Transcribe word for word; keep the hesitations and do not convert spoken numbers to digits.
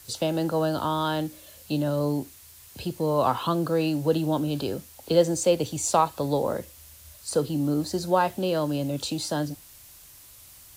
There's famine going on. You know, people are hungry. What do you want me to do? It doesn't say that he sought the Lord. So he moves his wife Naomi and their two sons.